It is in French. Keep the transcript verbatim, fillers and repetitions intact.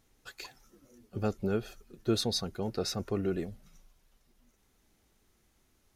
vingt-neuf, deux cent cinquante à Saint-Paul-de-Léon